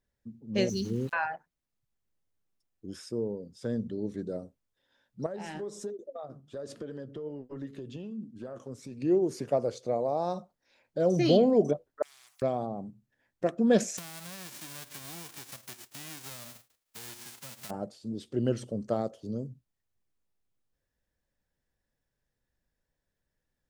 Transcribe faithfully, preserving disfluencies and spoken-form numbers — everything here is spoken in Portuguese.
Bom, Registrar. isso sem dúvida. Mas É. você já, já experimentou o LinkedIn? Já conseguiu se cadastrar lá? É um bom Sim, lugar para para começar, né? Esse network, essa pesquisa, esses contatos, nos primeiros contatos, né?